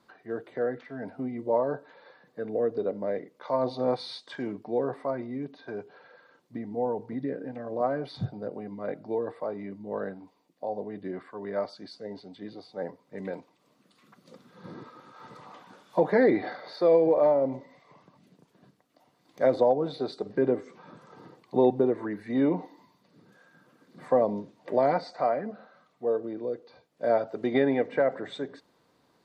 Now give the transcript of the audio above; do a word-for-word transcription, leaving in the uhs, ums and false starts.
your character and who you are. And Lord, that it might cause us to glorify you, to be more obedient in our lives, and that we might glorify you more in all that we do. For we ask these things in Jesus' name. Amen. Okay, so um, as always, just a bit of a little bit of review from last time, where we looked at the beginning of chapter six.